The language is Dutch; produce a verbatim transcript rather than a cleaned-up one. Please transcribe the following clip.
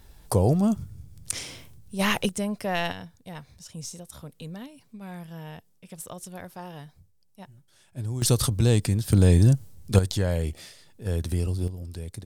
komen? Ja, ik denk, uh, ja, misschien zit dat gewoon in mij, maar uh, ik heb het altijd wel ervaren. Ja. En hoe is dat gebleken in het verleden? Dat jij uh, de wereld wilde ontdekken,